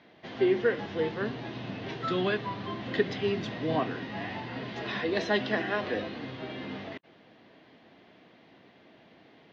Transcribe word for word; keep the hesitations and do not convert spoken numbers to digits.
Favorite flavor? Dole Whip contains water. I guess I can't have it.